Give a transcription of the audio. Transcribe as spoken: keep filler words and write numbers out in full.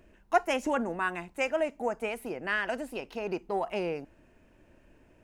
ก็เจ๊ชวนหนูมาไงเจ๊ก็เลยกลัวเจ๊เสียหน้าแล้วจะเสียเครดิตตัวเอง